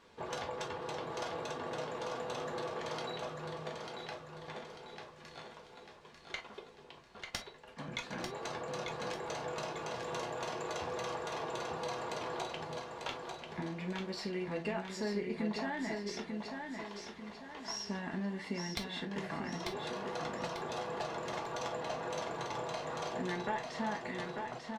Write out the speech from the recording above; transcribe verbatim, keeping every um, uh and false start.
And remember to leave a gap so that you can turn it. So another few inches should be fine. And then back tack, and then back tack.